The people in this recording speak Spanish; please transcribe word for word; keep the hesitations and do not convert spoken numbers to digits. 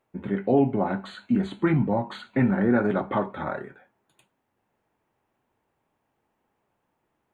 Entre All Blacks y Springboks en la era del apartheid.